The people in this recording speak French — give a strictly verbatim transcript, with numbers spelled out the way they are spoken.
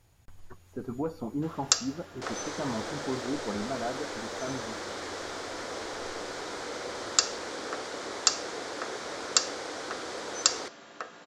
Cette boisson inoffensive était fréquemment composée pour les malades et les femmes enceintes.